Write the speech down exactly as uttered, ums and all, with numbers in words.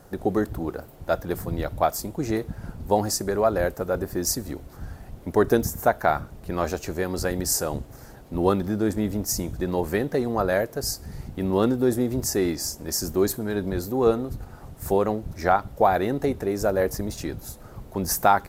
de cobertura da telefonia quatro cinco G vão receber o alerta da Defesa Civil. Importante destacar que nós já tivemos a emissão no ano de dois mil e vinte e cinco de noventa e um alertas e no ano de dois mil e vinte e seis, nesses dois primeiros meses do ano, foram já quarenta e três alertas emitidos, com destaque